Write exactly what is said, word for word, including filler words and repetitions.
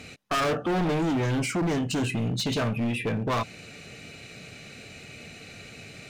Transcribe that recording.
而多名议员书面质询气象局悬挂。